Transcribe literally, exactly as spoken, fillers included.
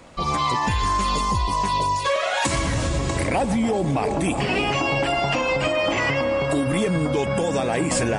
Radio Martí, cubriendo toda la isla